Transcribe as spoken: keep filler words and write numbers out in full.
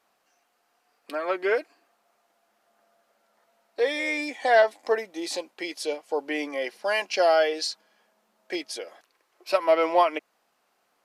That look good? They have pretty decent pizza for being a franchise pizza. Something I've been wanting to